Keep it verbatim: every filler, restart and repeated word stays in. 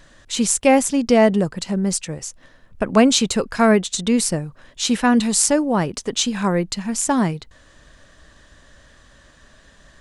She scarcely dared look at her mistress, but when she took courage to do so, she found her so white that she hurried to her side.